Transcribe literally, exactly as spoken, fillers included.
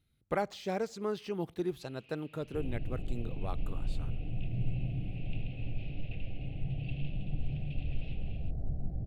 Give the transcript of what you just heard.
پرٛٮ۪تھ شہرس منٛز چھِ مُختٔلِف صنعتن خٲطرٕ نیٹ ورکنگ واقعہٕ آسان۔